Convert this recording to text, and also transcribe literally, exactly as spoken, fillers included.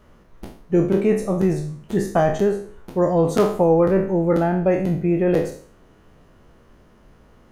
Duplicates of these dispatches were also forwarded overland by Imperial Express.